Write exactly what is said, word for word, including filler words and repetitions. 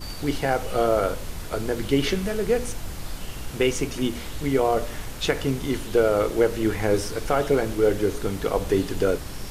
We have a, a navigation delegate. Basically, we are checking if the web view has a title, and we are just going to update the